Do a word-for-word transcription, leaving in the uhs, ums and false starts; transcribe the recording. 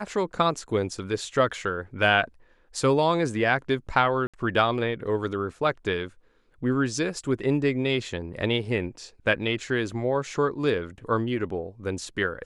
natural consequence of this structure that, so long as the active powers predominate over the reflective, we resist with indignation any hint that nature is more short-lived or mutable than spirit.